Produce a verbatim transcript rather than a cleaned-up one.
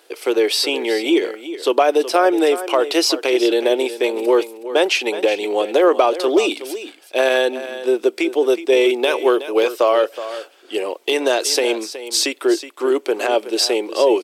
for their senior year. So by the time they've participated in anything worth mentioning to anyone, they're about to leave. And the, the people that they network with are, you know, in that same secret group and have the same oath.